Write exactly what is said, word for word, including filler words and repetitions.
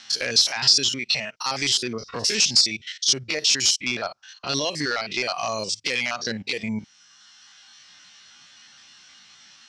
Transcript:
as fast as we can, obviously with proficiency, so get your speed up. I love your idea of getting out there and getting